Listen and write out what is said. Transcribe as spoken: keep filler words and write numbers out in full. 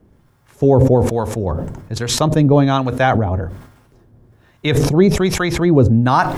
four four four four? Is there something going on with that router? If three three three three was not